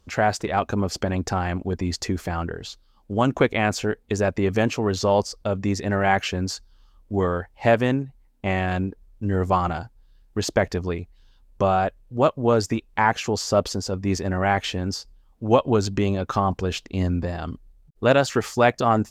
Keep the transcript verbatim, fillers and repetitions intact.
contrast the outcome of spending time with these two founders. One quick answer is that the eventual results of these interactions were heaven and nirvana, respectively. But what was the actual substance of these interactions? What was being accomplished in them? Let us reflect on